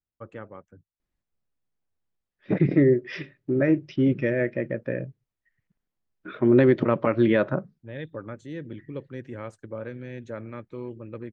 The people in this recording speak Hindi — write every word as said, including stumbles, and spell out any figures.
और क्या बात है। नहीं ठीक है, क्या कहते हैं, हमने भी थोड़ा पढ़ लिया था। नहीं नहीं, पढ़ना चाहिए बिल्कुल, अपने इतिहास के बारे में जानना तो मतलब एक